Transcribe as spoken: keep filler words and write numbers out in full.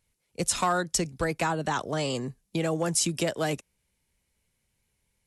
it's hard to break out of that lane. You know, once you get like